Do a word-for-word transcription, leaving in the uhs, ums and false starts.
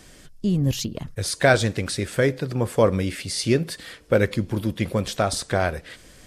e energia. A secagem tem que ser feita de uma forma eficiente para que o produto, enquanto está a secar,